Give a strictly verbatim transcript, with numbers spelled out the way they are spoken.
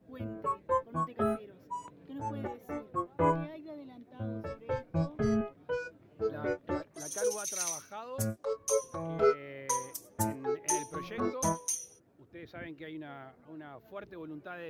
Puente, con Montecaseros. ¿Qué nos puede decir? ¿Qué hay de adelantado sobre esto? La, la, la CARU ha trabajado eh, en, en el proyecto. Ustedes saben que hay una, una fuerte voluntad de